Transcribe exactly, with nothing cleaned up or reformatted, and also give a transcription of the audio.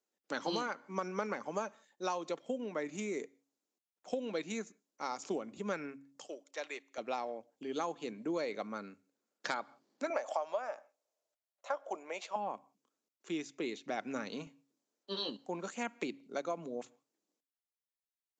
หมายความว่ามันมันหมายความว่าเราจะพุ่งไปที่พุ่งไปที่อ่าส่วนที่มันถูกจริตกับเราหรือเราเห็นด้วยกับมันครับนั่นหมายความว่าถ้าคุณไม่ชอบ free speech แบบไหนคุณก็แค่ปิดแล้วก็ move